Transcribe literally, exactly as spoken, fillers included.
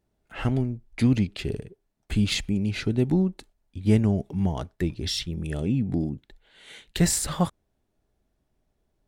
همون جوری که پیش بینی شده بود یه نوع ماده شیمیایی بود که ساخت